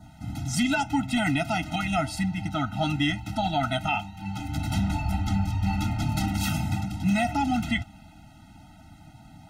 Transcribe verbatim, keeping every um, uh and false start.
জিলা পৰ্যায়ৰ নেতাই কয়লাৰ সিন্ডিকেটৰ ধন দিয়ে তলৰ নেতা নেতা মন্ত্ৰী